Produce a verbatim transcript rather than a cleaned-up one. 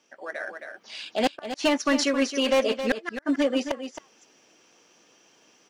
order. order. And if by chance once you receive it, if you're not completely satisfied,